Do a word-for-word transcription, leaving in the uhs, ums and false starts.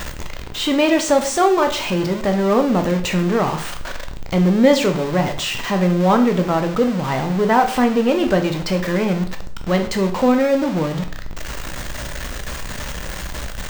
She made herself so much hated that her own mother turned her off, and the miserable wretch, having wandered about a good while without finding anybody to take her in, went to a corner in the wood,